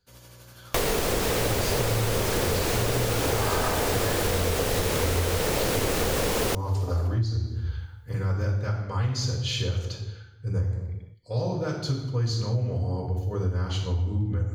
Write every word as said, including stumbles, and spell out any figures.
For that reason, you know, that, that mindset shift, and that all of that took place in Omaha before the national movement